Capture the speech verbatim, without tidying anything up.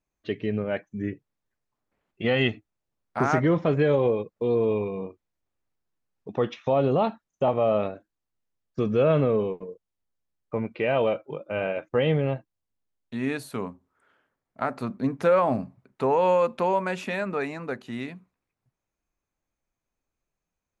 Check-in no X D. E aí, Ah, conseguiu fazer o, o, o portfólio lá? Estava estudando como que é o, o é, Frame, né? isso. Ah, tu... Então, tô, tô mexendo ainda aqui.